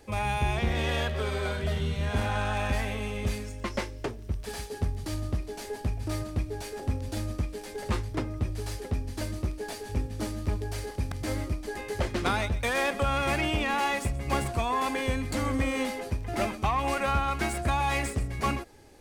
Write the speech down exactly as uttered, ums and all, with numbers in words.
My ebony eyes. My ebony eyes was coming to me from out of the skies.